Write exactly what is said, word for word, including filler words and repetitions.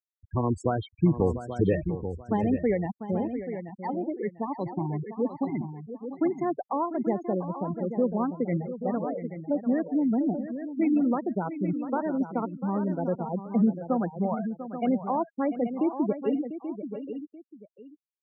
com slash people today. Planning for your next trip? Elevate your travel plan with Quint. Quint has all the jet-setting essentials you'll want for your next getaway, like European linen, premium luggage options, buttery soft Italian leather bags, and so much more. And it's all priced at fifty to eighty